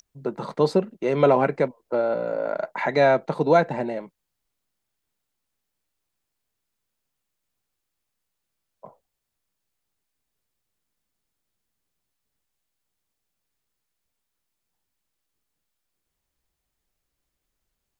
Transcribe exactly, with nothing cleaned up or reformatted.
بتختصر، يا اما لو هركب آه، حاجه بتاخد وقت هنام.